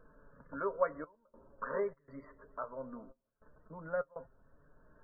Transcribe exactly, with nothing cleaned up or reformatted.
Le royaume préexiste avant nous. Nous ne l'inventons pas.